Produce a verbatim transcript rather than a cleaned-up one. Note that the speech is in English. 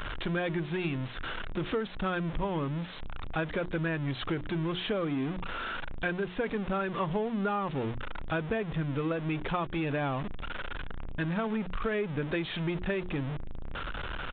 to magazines. The first time poems, I've got the manuscript and will show you, and the second time a whole novel. I begged him to let me copy it out, and how we prayed that they should be taken.